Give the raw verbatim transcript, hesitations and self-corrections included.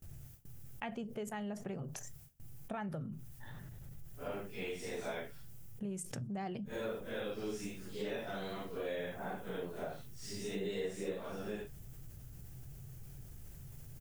A ti te salen las preguntas. Random. Ok, sí, exacto. Listo, dale. Pero, pero tú, si tú quieres, también me puedes preguntar. Si, si, si de paso te